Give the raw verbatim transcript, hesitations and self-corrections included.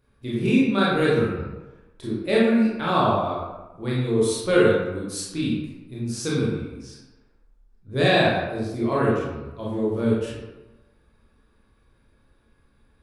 Give heed, my brethren, to every hour when your spirit would speak in similes. There is the origin of your virtue.